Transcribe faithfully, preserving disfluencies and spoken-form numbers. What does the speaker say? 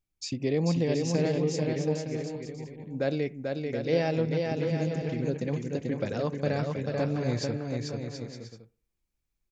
Si queremos si legalizar algo, si queremos darle, darle pelea a los nacionalistas, primero tenemos que estar preparados para afrontarnos eso. eso, eso, eso.